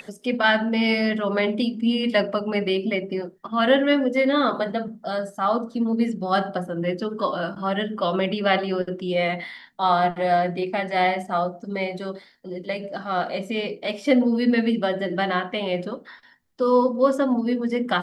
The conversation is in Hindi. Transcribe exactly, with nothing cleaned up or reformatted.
उसके बाद में रोमांटिक भी लगभग मैं देख लेती हूँ। हॉरर में मुझे ना मतलब साउथ की मूवीज बहुत पसंद है, जो हॉरर कॉमेडी वाली होती है। और अ, देखा जाए साउथ में जो लाइक हाँ ऐसे एक्शन मूवी में भी बन- बनाते हैं जो, तो वो सब मूवी मुझे